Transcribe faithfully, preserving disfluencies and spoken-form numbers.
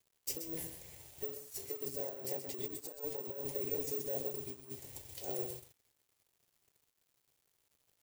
those systems that attempt to do so for low frequencies that would be uh,